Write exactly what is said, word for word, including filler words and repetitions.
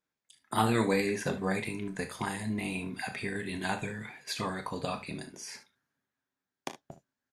Other ways of writing the clan name appeared in other historical documents.